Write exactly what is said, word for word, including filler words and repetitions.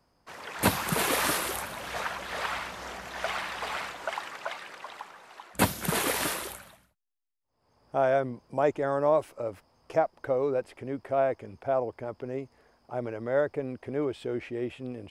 Hi, I'm Mike Aronoff of CAPCO, that's Canoe, Kayak, and Paddle Company. I'm an American Canoe Association